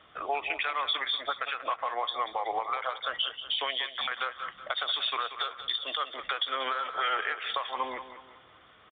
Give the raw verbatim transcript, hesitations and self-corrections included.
Onun üçün hər hansı bir istintaq qəşəfinin aparılması ilə bağlı ola bilər. Hərçənd ki, son yeddi ayda əsaslı surətdə istintaq müddətinin və ev saxlığının